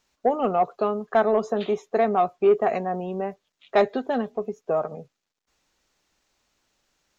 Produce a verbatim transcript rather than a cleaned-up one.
Unu nokton Karlo sentis tre malkvieta enanime kaj tute ne povis dormi.